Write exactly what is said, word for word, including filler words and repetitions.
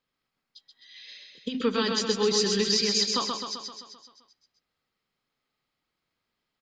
He provides the voice of Lucius Fox.